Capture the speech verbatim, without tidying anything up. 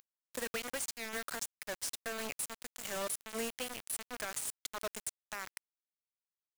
for the wind was tearing across the coast, throwing itself at the hills, and leaping in sudden gusts to top up its back.